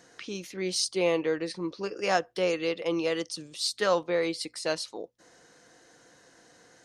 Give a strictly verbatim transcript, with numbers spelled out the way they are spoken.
P three standard is completely outdated, and yet it's still very successful.